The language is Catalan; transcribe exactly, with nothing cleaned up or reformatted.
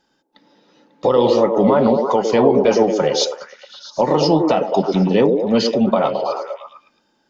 Però us recomano que el feu en pèsol fresc. El resultat que obtindreu no és comparable.